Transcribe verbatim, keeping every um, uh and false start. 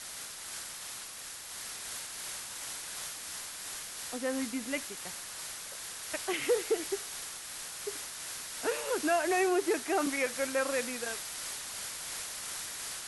O sea, soy disléxica. No, no hay mucho cambio con la realidad.